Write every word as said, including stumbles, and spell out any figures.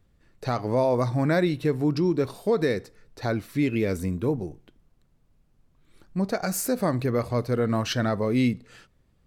تقوا و هنری که وجود خودت تلفیقی از این دو بود. متاسفم که به خاطر ناشنواییت